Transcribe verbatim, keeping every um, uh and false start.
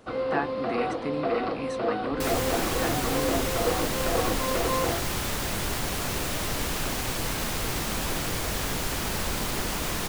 La dificultad de este nivel es mayor de lo que está en